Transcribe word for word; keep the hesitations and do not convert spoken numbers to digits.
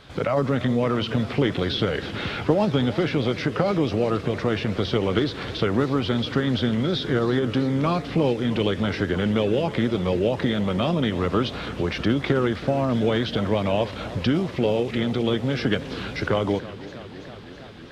that our drinking water is completely safe. For one thing, officials at Chicago's water filtration facilities say rivers and streams in this area do not flow into Lake Michigan. In Milwaukee, the Milwaukee and Menominee rivers, which do carry farm waste and runoff, do flow into Lake Michigan. Chicago